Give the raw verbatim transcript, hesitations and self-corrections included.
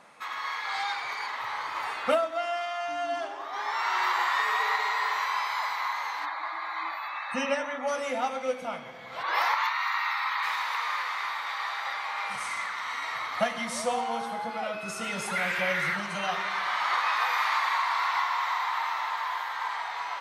Did everybody have a good time? Thank you so much for coming out to see us tonight, guys. It means a lot.